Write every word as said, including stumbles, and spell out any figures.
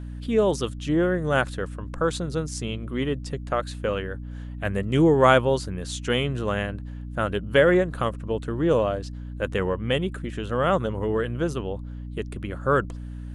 Peals of jeering laughter from persons unseen greeted TikTok's failure, and the new arrivals in this strange land found it very uncomfortable to realize that there were many creatures around them who were invisible, yet could be heard.